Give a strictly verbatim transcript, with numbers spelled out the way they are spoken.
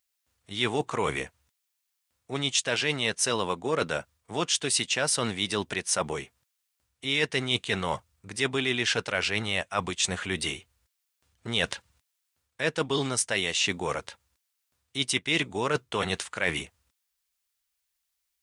его крови. Уничтожение целого города – вот что сейчас он видел пред собой. И это не кино, где были лишь отражения обычных людей. Нет. Это был настоящий город. И теперь город тонет в крови.